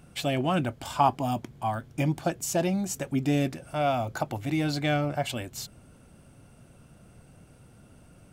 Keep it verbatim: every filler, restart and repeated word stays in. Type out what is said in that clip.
Actually, I wanted to pop up our input settings that we did uh, a couple videos ago. Actually, it's